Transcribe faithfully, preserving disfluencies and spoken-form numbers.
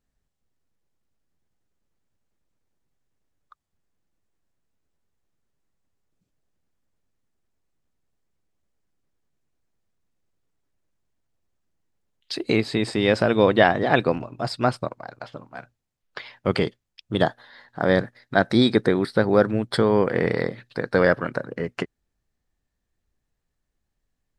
Sí, sí, sí, es algo ya, ya algo mo- más, más normal, más normal. Ok, mira, a ver, a ti que te gusta jugar mucho, eh, te, te voy a preguntar, eh, ¿qué,